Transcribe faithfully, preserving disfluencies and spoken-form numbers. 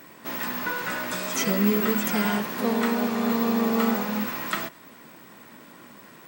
Till you look at for